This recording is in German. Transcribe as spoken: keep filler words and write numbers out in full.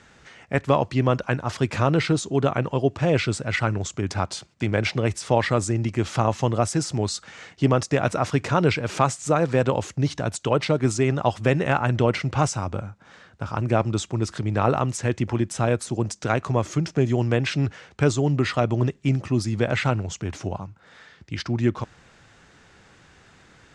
Etwa ob jemand ein afrikanisches oder ein europäisches Erscheinungsbild hat. Die Menschenrechtsforscher sehen die Gefahr von Rassismus. Jemand, der als afrikanisch erfasst sei, werde oft nicht als Deutscher gesehen, auch wenn er einen deutschen Pass habe. Nach Angaben des Bundeskriminalamts hält die Polizei zu rund drei Komma fünf Millionen Menschen Personenbeschreibungen inklusive Erscheinungsbild vor. Die Studie kommt